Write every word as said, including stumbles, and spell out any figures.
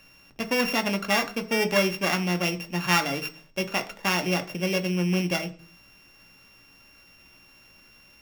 Before seven o'clock, the four boys were on their way to the Harlows. They crept quietly up to the living room window.